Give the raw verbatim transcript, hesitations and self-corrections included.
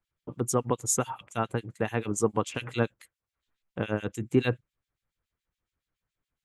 بتظبط الصحة بتاعتك، بتلاقي حاجة بتظبط شكلك، آه، تدي لك.